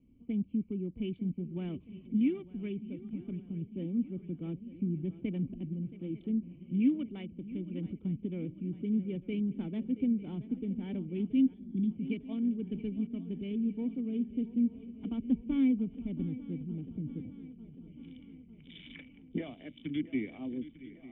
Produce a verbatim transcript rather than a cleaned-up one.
Thank you for your patience as well. You have raised some concerns with regards to the seventh administration. You would like the president to consider a few things. You're saying South Africans are sick and tired of waiting. We need to get on with the business of the day. You've also raised questions about the size of cabinets that we must consider. Yeah, absolutely. I was